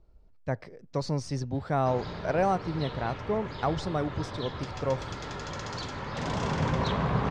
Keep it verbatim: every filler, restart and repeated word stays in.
tak to som si zbúchal relatívne krátko a už som aj upustil od tých troch